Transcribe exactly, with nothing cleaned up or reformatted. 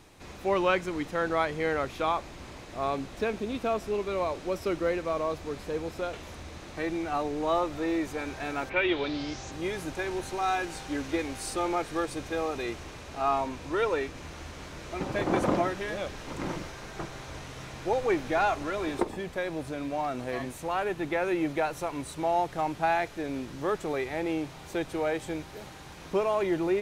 four legs that we turn right here in our shop. Um, Tim, can you tell us a little bit about what's so great about Osborne's table sets? Hayden, I love these, and, and I tell you, when you use the table slides, you're getting so much versatility. Um, really, let me take this apart here. Yeah. What we've got really is two tables in one, Hayden. Okay. Slide it together, you've got something small, compact, in virtually any situation. Yeah. Put all your